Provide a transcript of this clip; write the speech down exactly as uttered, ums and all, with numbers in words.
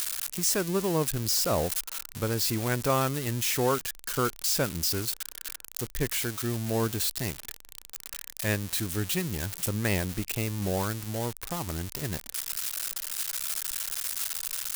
He said little of himself, but as he went on in short, curt sentences, the picture grew more distinct, and to Virginia the man became more and more prominent in it.